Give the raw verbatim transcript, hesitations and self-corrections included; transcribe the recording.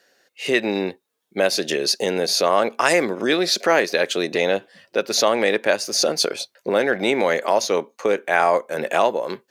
hidden messages in this song. I am really surprised, actually, Dana, that the song made it past the censors. Leonard Nimoy also put out an album